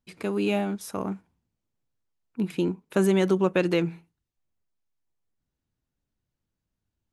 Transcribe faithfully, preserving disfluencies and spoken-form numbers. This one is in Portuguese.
que eu ia só, enfim, fazer minha dupla perder.